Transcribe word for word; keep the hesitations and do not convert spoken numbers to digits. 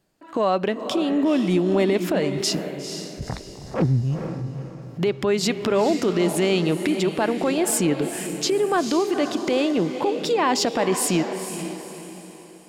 Cobra que engoliu um elefante. Depois de pronto o desenho, pediu para um conhecido: tire uma dúvida que tenho, com que acha parecido?